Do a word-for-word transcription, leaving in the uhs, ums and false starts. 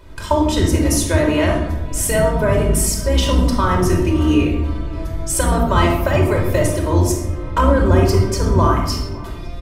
Cultures in Australia celebrating special times of the year. Some of my favourite festivals are related to light.